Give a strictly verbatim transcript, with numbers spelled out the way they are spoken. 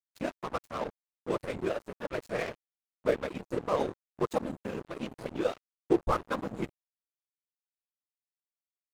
chiếc và mặt sau của thẻ nhựa giấy phép lái xe, bảy máy in giấy màu, một trăm lẻ bốn máy in thẻ nhựa, một khoảng năm mươi nghìn